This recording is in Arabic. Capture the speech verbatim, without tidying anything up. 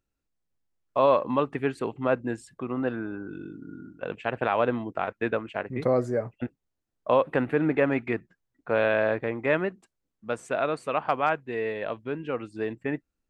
اه مالتي فيرس اوف مادنس، جنون ال... أنا مش عارف، العوالم المتعدده مش عارف ايه. متوازية. اه كان فيلم جامد جدا. ك... كان جامد. بس انا الصراحه بعد افنجرز انفينيتي